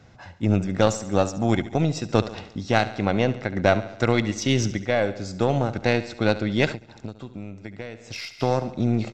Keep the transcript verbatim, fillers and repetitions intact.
И надвигался глаз бури. Помните тот яркий момент, когда трое детей сбегают из дома, пытаются куда-то уехать, но тут надвигается шторм, и у них